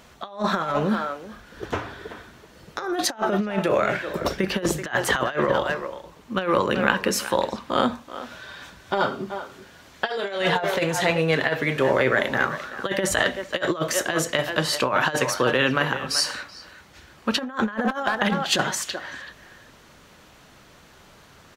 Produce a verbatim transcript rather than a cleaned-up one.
all hung, all hung on the top on of my door, door because, because that's how I roll. I roll. My rolling my rack is full. Huh? Um, I literally have things hanging in every doorway right now. Like I said, it looks as if a store has exploded in my house. Which I'm not mad about, I just